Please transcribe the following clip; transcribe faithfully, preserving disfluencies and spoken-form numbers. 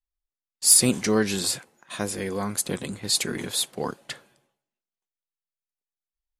Saint George's has a long-standing history of sport.